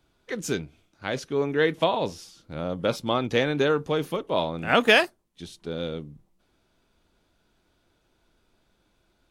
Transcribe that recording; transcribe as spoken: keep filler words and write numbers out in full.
Dickinson High School in Great Falls. Uh, best Montanan to ever play football. And okay. Just uh,